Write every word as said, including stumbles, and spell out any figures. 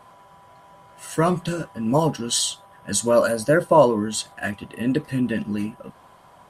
Framta and Maldras, as well as their followers, acted independently of Rome.